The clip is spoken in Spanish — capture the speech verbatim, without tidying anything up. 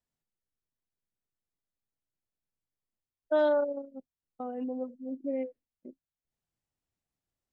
Oh, ay, no lo puedo creer.